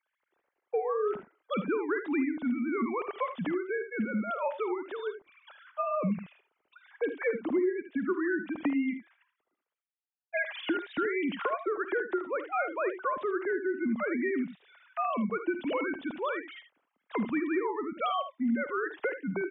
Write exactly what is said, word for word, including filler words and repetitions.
Or uh, directly into the video what the fuck to do with it, and then that also would do it. Um, it's, it's weird, it's super weird to see extra strange crossover characters. Like, I like crossover characters in fighting games, um, but this one is just like completely over the top. Never expected this.